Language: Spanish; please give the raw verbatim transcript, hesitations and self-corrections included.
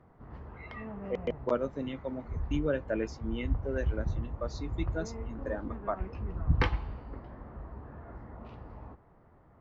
El acuerdo tenía como objetivo el establecimiento de relaciones pacíficas entre ambas partes.